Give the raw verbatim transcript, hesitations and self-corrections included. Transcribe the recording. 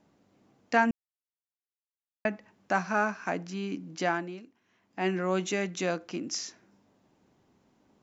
Tan Taha Haji Jamil and Roger Jerkins.